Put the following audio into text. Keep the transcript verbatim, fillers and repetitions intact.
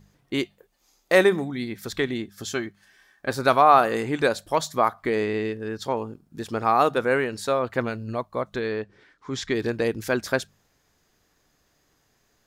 i alle mulige forskellige forsøg. Altså der var øh, hele deres Prostvak, øh, jeg tror, hvis man har ejet Bavarian, så kan man nok godt øh, huske den dag, den faldt tres